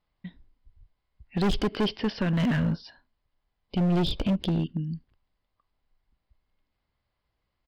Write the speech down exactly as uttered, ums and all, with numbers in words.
richtet sich zur Sonne aus, dem Licht entgegen.